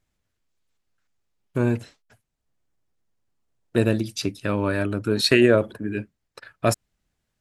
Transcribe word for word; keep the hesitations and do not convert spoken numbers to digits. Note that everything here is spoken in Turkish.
Evet. Bedelli gidecek ya, o ayarladığı şeyi yaptı bir de.